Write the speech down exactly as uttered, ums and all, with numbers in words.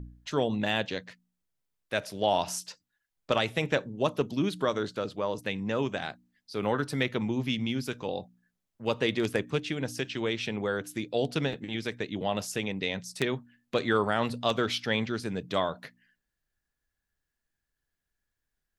natural magic that's lost. But I think that what the Blues Brothers does well is they know that. So in order to make a movie musical, what they do is they put you in a situation where it's the ultimate music that you want to sing and dance to, but you're around other strangers in the dark.